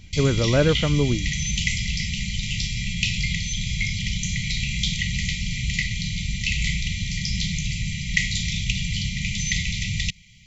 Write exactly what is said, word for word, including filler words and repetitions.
It was a letter from Louise.